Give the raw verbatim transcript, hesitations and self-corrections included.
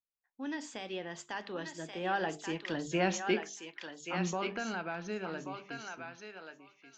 Una sèrie d'estàtues de teòlegs i eclesiàstics envolten la base de l'edifici.